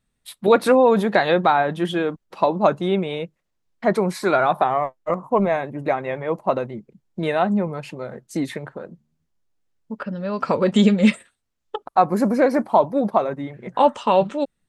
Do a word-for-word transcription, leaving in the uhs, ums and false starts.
不过之后就感觉把就是跑不跑第一名太重视了，然后反而后面就两年没有跑到第一名。你呢？你有没有什么记忆深刻的？我可能没有考过第一名。啊，不是不是，是跑步跑到第一名。哦，跑步。